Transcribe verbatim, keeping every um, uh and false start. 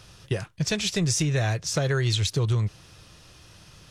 Yeah. It's interesting to see that cideries are still doing